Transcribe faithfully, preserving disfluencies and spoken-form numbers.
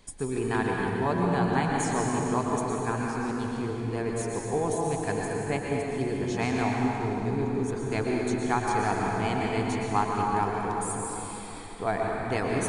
Stavinarjevi godina najmasovniji protest organizovan je hiljadu devetsto osme. kada se petnaest hiljada žena okupilo u Njujorku zahtevajući kraće radno vreme, veće plate i pravo glasa. To je deo